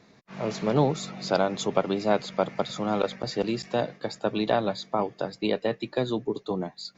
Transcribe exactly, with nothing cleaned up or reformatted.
Els menús seran supervisats per personal especialista que establirà les pautes dietètiques oportunes.